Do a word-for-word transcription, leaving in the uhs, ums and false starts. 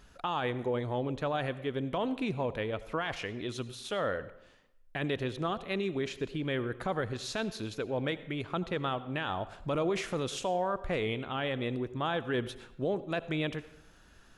I am going home until I have given Don Quixote a thrashing is absurd, and it is not any wish that he may recover his senses that will make me hunt him out now, but a wish for the sore pain I am in with my ribs won't let me enter—